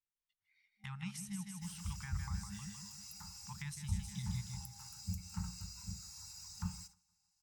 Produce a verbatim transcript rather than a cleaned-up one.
Eu nem sei o curso que eu quero fazer, porque assim,